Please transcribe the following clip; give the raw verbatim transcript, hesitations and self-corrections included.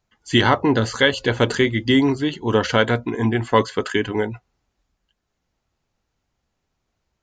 Sie hatten das Recht der Verträge gegen sich oder scheiterten in den Volksvertretungen.